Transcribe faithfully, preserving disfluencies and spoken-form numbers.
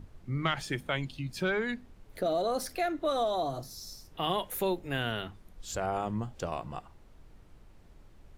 Massive thank you to Carlos Campos, Art Faulkner, Sam Dharma,